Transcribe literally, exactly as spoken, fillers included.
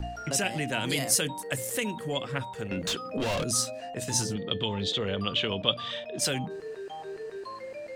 Exactly that. I mean, yeah. so I think what happened was, if this isn't a boring story, I'm not sure, but so